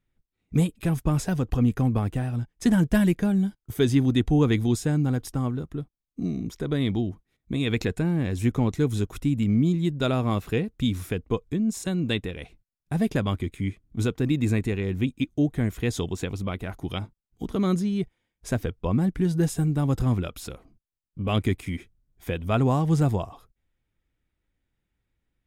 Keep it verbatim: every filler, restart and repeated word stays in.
Mais quand vous pensez à votre premier compte bancaire, tu sais, dans le temps à l'école, là, vous faisiez vos dépôts avec vos scènes dans la petite enveloppe. Là. Hum, c'était bien beau. Mais avec le temps, ce vieux compte-là vous a coûté des milliers de dollars en frais, puis vous ne faites pas une scène d'intérêt. Avec la Banque Q, vous obtenez des intérêts élevés et aucun frais sur vos services bancaires courants. Autrement dit, ça fait pas mal plus de scènes dans votre enveloppe, ça. Banque Q, faites valoir vos avoirs.